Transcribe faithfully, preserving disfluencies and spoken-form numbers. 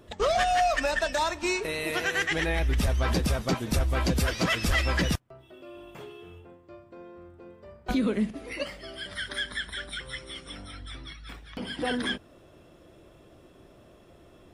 मैं तो डर गई। मैंने दूजा बजा दूजा बजा दूजा बजा क्यों रे? चल